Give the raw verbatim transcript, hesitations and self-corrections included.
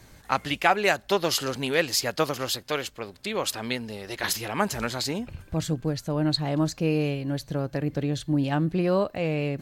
aplicable a todos los niveles y a todos los sectores productivos también de, de Castilla-La Mancha, ¿no es así? Por supuesto. Bueno, sabemos que nuestro territorio es muy amplio, eh,